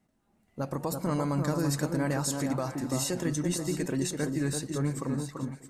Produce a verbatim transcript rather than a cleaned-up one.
La proposta non ha mancato di scatenare aspri dibattiti sia tra i giuristi che tra gli esperti del settore informatico.